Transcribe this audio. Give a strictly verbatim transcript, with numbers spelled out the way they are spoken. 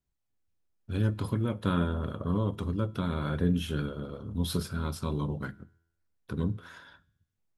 هي بتاخد لها بتاع اه بتاخد لها بتاع رينج آه، نص ساعة، ساعة إلا ربع كده. تمام.